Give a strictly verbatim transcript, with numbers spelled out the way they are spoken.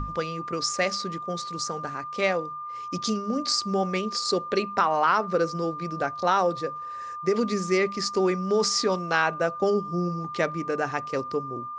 acompanhei o processo de construção da Raquel e que em muitos momentos soprei palavras no ouvido da Cláudia, devo dizer que estou emocionada com o rumo que a vida da Raquel tomou.